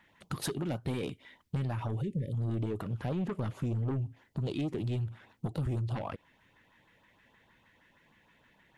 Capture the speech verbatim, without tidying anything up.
thực sự rất là tệ, nên là hầu hết mọi người đều cảm thấy rất là phiền luôn. Tôi nghĩ tự nhiên một cái huyền thoại